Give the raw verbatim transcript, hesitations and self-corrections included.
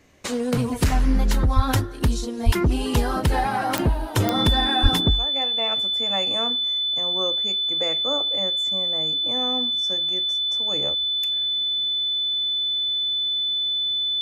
If it's something that you want, then you should make me your girl, your girl. So I got it down to ten A M and we'll pick it back up at ten A M to get to twelve.